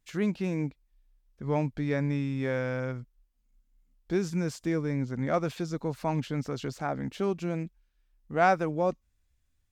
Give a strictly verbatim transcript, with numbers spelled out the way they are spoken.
drinking. There won't be any uh, business dealings, any other physical functions such as having children. Rather, what